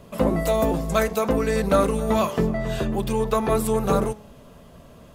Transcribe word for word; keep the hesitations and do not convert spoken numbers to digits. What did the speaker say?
Mai tabuli na rua, utruta mazo na rua.